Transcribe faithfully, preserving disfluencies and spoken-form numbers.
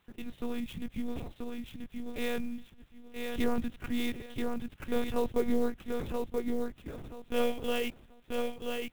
installation if you will, installation if you will, and, and here on this create, here on this create, tell us about your work, tell us about your work, so like, so like.